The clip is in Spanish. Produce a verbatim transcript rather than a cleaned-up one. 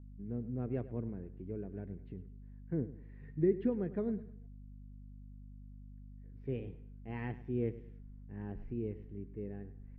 No, no había forma de que yo le hablara en chino. De hecho, me acaban... Sí, así es, así es, literal.